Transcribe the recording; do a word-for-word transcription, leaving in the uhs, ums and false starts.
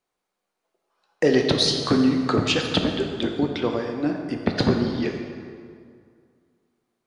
Elle est aussi connue comme Gertrude de Haute-Lorraine et Pétronille.